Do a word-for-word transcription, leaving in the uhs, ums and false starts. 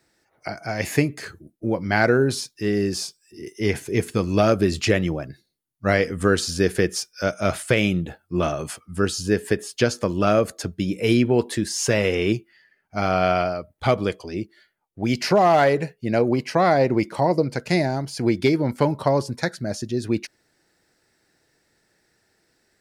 I, I think what matters is if if the love is genuine, right? Versus if it's a, a feigned love, versus if it's just a love to be able to say uh, publicly, we tried, you know, we tried, we called them to camps, we gave them phone calls and text messages. We